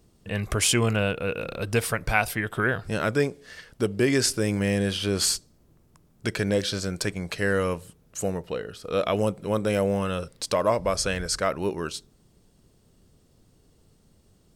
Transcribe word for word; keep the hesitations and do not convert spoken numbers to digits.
and pursuing a, a, a different path for your career? Yeah, I think the biggest thing, man, is just the connections and taking care of former players. I want one thing I want to start off by saying is Scott Woodward's